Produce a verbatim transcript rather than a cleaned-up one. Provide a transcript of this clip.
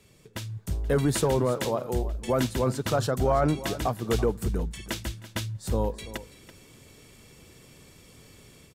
every sound, once once the clash go on, you have to go dub for dub. So